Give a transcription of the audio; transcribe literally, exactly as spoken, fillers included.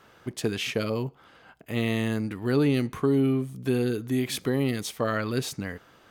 to the show and really improve the the experience for our listener.